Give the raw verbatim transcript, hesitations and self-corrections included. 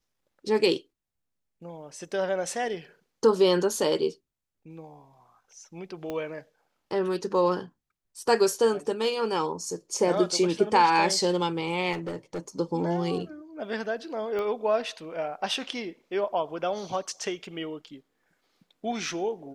Joguei. Nossa, você tá vendo a série? Tô vendo a série. Nossa, muito boa, né? É muito boa. Você tá gostando Mas- também ou não? Você você é Não, do eu tô time que gostando tá achando bastante. uma merda, que tá tudo Não, ruim? não, na verdade não. Eu, eu gosto. É, acho que eu, ó, vou dar um hot take meu aqui. O jogo,